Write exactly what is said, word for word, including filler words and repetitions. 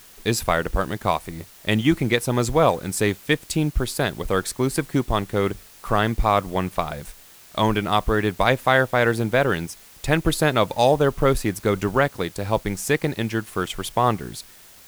is Fire Department Coffee. And you can get some as well and save fifteen percent with our exclusive coupon code crime pod fifteen. Owned and operated by firefighters and veterans, ten percent of all their proceeds go directly to helping sick and injured first responders.